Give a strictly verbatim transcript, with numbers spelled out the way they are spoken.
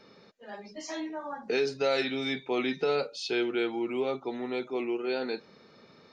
Ez da irudi polita zeure burua komuneko lurrean etzanda.